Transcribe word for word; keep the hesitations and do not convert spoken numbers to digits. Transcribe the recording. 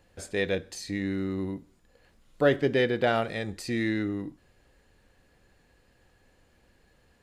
data to break the data down into